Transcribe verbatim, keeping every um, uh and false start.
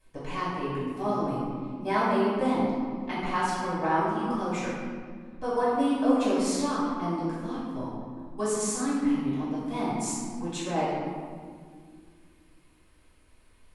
The path they had been following now made a bend and passed them around the enclosure. But what made Ojo stop and look thoughtful was a sign painted on the fence, which read,